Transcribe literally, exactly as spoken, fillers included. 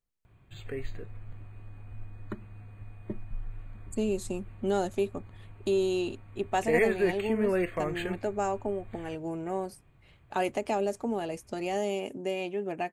Just paste it. Sí, sí, no, de fijo. Y, y pasa que ¿Qué es también the algunos, accumulate también me he function? topado como con algunos, ahorita que hablas como de la historia de, de ellos, ¿verdad?